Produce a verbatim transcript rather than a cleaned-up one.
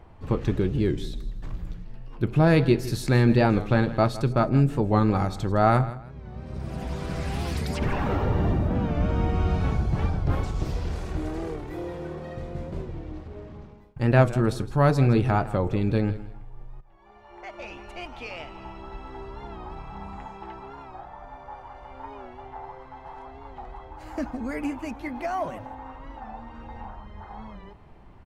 put to good use. The player gets to slam down the Planet Buster button for one last hurrah. And after a surprisingly heartfelt ending, hey, Tin Can! Where do you think you're going?